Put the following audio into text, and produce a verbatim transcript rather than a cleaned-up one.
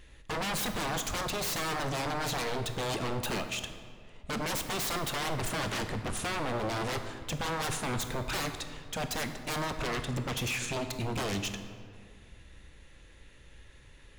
I will suppose twenty-seven of the enemy's line to be untouched. It must be some time before they could perform a manoeuvre to bring their force compact to attack any part of the British fleet engaged.